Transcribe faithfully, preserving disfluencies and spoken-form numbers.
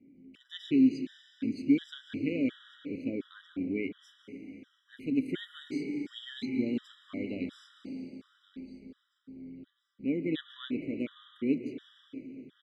is it's going here without weight. For the fruits, well paradise. Now we're going to apply the product good.